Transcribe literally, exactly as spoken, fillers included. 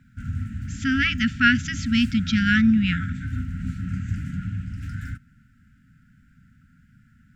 Select the fastest way to Jalan Riang.